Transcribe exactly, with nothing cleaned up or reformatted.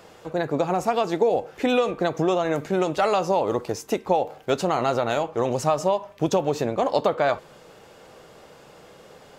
그냥 그거 하나 사가지고 필름, 그냥 굴러다니는 필름 잘라서 이렇게 스티커 몇천 원 안 하잖아요. 이런 거 사서 붙여보시는 건 어떨까요?